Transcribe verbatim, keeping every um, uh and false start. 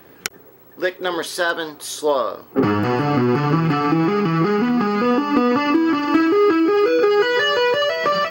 Lick number seven, slow.